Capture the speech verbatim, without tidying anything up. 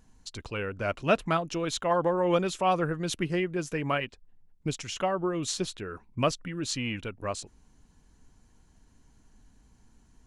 declared that, let Mountjoy Scarborough and his father have misbehaved as they might, Mister Scarborough's sister must be received at Russell.